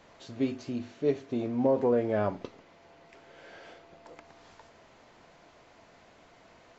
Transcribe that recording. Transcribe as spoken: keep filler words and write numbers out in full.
V T fifty modelling amp.